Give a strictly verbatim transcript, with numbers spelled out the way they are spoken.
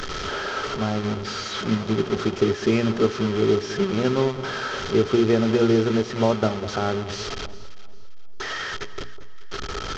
Mas à medida que eu fui crescendo, que eu fui envelhecendo, eu fui vendo beleza nesse modão, sabe?